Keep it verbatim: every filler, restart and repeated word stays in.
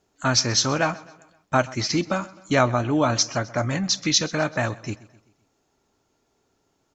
Assessora, participa i avalua els tractaments fisioterapèutics.